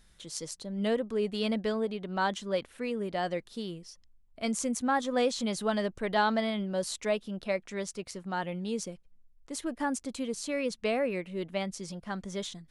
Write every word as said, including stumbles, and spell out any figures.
system, notably the inability to modulate freely to other keys. And since modulation is one of the predominant and most striking characteristics of modern music, this would constitute a serious barrier to advances in composition.